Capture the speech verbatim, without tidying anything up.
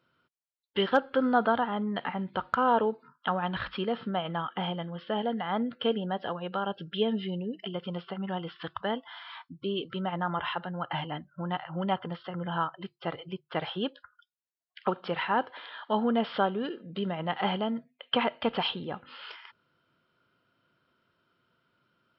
بغض النظر عن عن تقارب أو عن اختلاف معنى أهلا وسهلا عن كلمة أو عبارة bienvenue التي نستعملها للاستقبال بمعنى مرحبا وأهلا. هنا هناك نستعملها للترحيب أو الترحاب، وهنا salut بمعنى أهلا كتحية.